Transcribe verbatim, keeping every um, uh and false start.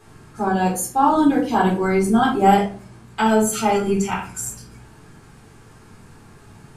products fall under categories not yet as highly taxed.